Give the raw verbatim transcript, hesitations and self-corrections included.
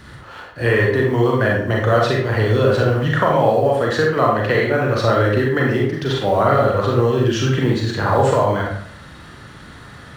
den måde, man, man gør ting på havet. Altså når vi kommer over, for eksempel amerikanerne, der sejler igennem en enkelt destroyer, eller så noget i det sydkinesiske hav for at